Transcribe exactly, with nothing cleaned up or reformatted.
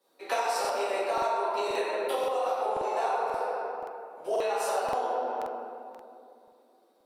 casa, tiene carro, tiene toda la comodidad, buena salud.